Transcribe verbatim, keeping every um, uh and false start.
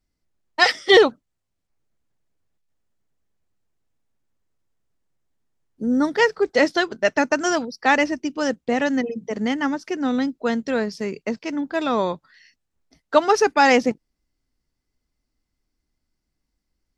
Nunca escuché, estoy t- tratando de buscar ese tipo de perro en el internet, nada más que no lo encuentro ese, es que nunca lo, ¿cómo se parece?